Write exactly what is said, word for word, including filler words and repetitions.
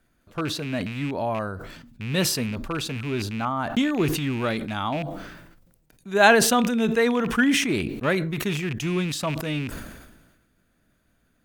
person that you are missing, the person who is not here with you right now, that is something that they would appreciate, right? Because you're doing something